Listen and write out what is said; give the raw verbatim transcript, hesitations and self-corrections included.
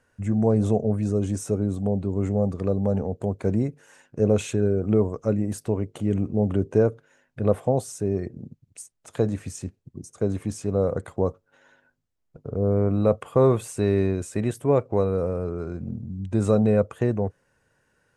Du moins, ils ont envisagé sérieusement de rejoindre l'Allemagne en tant qu'allié et lâcher leur allié historique qui est l'Angleterre. Et la France, c'est c'est très difficile. C'est très difficile à, à croire. Euh, la preuve, c'est c'est l'histoire, quoi. Euh, Des années après, donc.